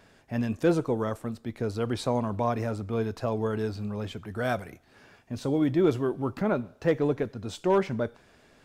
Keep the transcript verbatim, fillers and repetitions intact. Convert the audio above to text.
And then physical reference, because every cell in our body has the ability to tell where it is in relationship to gravity. And so what we do is we're, we're kind of take a look at the distortion by